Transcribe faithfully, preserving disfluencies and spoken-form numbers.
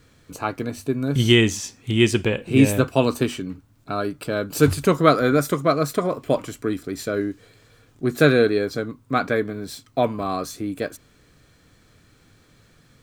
antagonist in this. He is. He is a bit. He's yeah. the politician. Like um, so. To talk about the, let's talk about let's talk about the plot just briefly. So we said earlier. So Matt Damon's on Mars. He gets